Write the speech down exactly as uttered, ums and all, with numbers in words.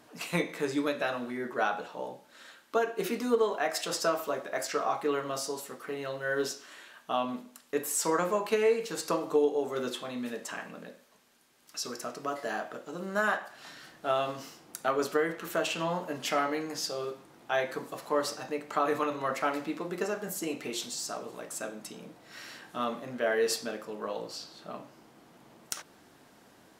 because you went down a weird rabbit hole. But if you do a little extra stuff like the extraocular muscles for cranial nerves, um, it's sort of okay. Just don't go over the twenty minute time limit. So we talked about that. But other than that, um, I was very professional and charming. So I, of course, I think probably one of the more charming people because I've been seeing patients since I was like seventeen um, in various medical roles. So.